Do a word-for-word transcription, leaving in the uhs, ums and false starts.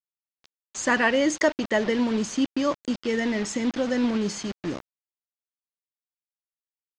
Sarare es capital del municipio y queda en el centro del municipio.